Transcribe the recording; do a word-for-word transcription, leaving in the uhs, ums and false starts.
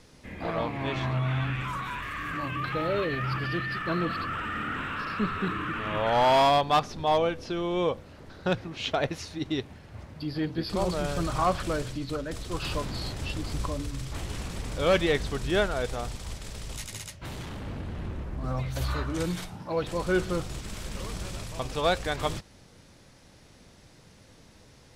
Oder auch nicht. Okay, das Gesicht sieht man nicht. Oh, mach's Maul zu! Du Scheißvieh! Die sehen ein bisschen aus wie von Half-Life, die so Elektroshots schießen konnten. Oh, die explodieren, Alter. Ja, was verrühren. Oh, ich brauche Hilfe. Komm zurück, dann komm.